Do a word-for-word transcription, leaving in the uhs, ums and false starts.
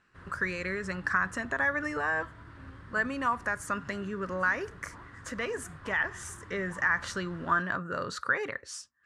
creators and content that I really love. Let me know if that's something you would like. Today's guest is actually one of those creators.